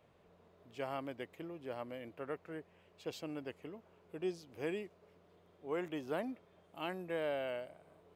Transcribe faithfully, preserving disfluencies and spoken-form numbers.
जहाँ आम देखिलु जहाँ आम इंट्रोडक्टरी सेशन में देखिलु it is very well designed and